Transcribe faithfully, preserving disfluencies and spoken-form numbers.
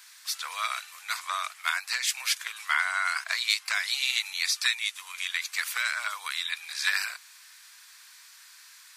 مستوى أن النهضة ما عندهاش مشكل مع أي تعيين يستند إلى الكفاءة وإلى النزاهة.